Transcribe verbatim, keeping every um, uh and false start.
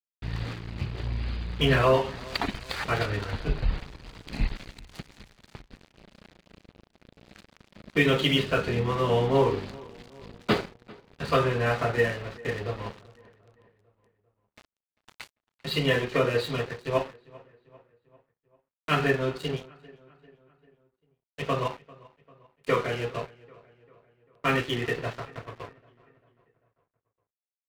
稲を眺めます。冬の厳しさというものを思うそのような朝でありますけれども、死にある兄弟姉妹たちを安全のうちにこの教会へと招き入れてくださったこと、